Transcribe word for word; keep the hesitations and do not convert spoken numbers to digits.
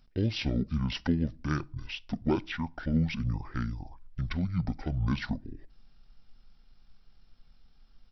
Also, it is full of dampness that wets your clothes and your hair until you become miserable.